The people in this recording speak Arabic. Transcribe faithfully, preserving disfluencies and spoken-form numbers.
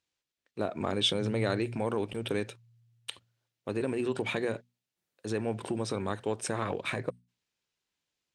لا معلش، انا لازم اجي عليك مره واثنين وثلاثه. بعدين لما تيجي تطلب حاجه زي ما هو بيطلب مثلا معاك تقعد ساعه او حاجه،